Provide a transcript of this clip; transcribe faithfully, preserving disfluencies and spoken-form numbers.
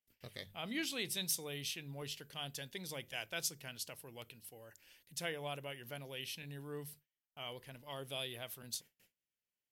Okay. Um, usually it's insulation, moisture content, things like that. That's the kind of stuff we're looking for. It can tell you a lot about your ventilation in your roof, uh, what kind of R value you have for insulation.